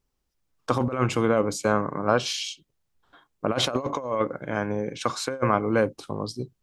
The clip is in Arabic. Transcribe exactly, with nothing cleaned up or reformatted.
تاخد بالها من شغلها، بس هي ملهاش ملهاش علاقة يعني شخصية مع الولاد، فاهم قصدي؟